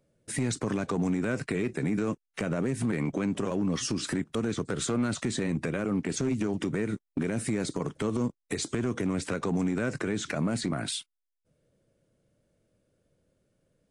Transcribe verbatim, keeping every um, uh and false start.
Gracias por la comunidad que he tenido, cada vez me encuentro a unos suscriptores o personas que se enteraron que soy youtuber, gracias por todo, espero que nuestra comunidad crezca más y más.